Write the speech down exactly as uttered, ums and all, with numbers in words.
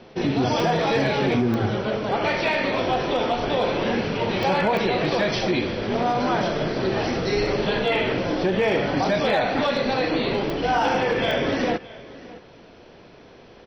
пятьдесят четыре. пятьдесят девять. пятьдесят пять.